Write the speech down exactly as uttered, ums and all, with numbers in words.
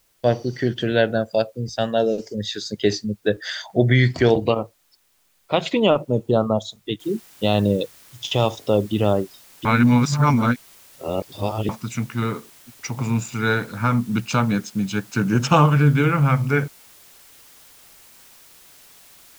Farklı kültürlerden, farklı insanlarla tanışırsın kesinlikle. O büyük yolda. Kaç gün yapmayı planlarsın peki? Yani iki hafta, bir ay. Galiba Özkan Aa, harika. hafta çünkü çok uzun süre hem bütçem yetmeyecektir diye tahmin ediyorum hem de